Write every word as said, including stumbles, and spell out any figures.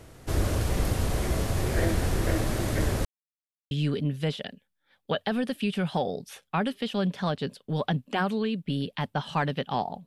You envision. Whatever the future holds, artificial intelligence will undoubtedly be at the heart of it all.